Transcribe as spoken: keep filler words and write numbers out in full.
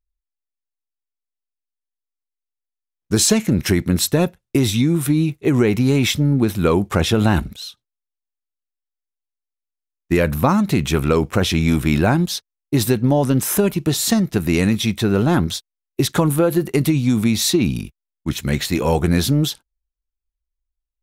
The second treatment step is U V irradiation with low-pressure lamps. The advantage of low-pressure U V lamps is that more than thirty percent of the energy to the lamps is converted into U V C, which makes the organisms